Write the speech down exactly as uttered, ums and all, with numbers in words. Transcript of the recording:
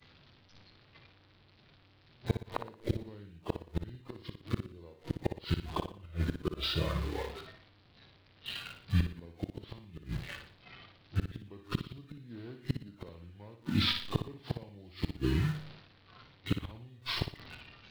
इस कदर खामोश हो गए कि हम